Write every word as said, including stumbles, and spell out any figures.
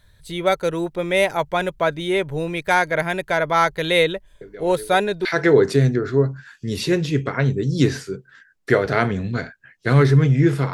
सचिवक रूपमे अपन पदीय भूमिका ग्रहण करबाक लेल ओ सन他给我建议就是说，你先去把你的意思表达明白，然后什么语法